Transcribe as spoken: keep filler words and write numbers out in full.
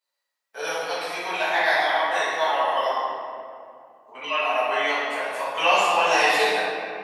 بدل بنحط فيه كل حاجة عن العربية، الكهرباء غلط ونوع العربية. ف- فالكلاس هو اللي هيفيدنا.